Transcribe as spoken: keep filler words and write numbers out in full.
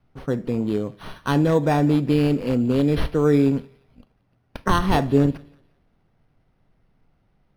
than you. I know by me being in ministry, I have been